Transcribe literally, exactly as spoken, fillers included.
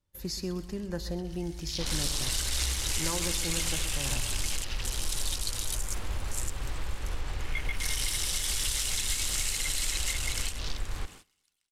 Superfície útil de cent vint-i-set metres, nou decímetres quadrats.